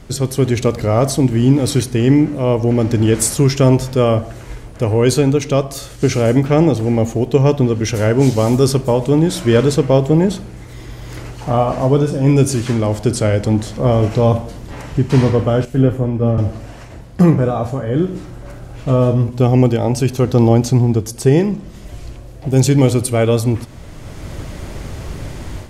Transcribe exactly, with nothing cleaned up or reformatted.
Es hat zwar die Stadt Graz und Wien ein System, wo man den Jetzt-Zustand der, der Häuser in der Stadt beschreiben kann, also wo man ein Foto hat und eine Beschreibung, wann das erbaut worden ist, wer das erbaut worden ist. Aber das ändert sich im Laufe der Zeit und da gibt es noch ein paar Beispiele von der, bei der A V L. Da haben wir die Ansicht halt dann neunzehnhundertzehn und dann sieht man also zweitausend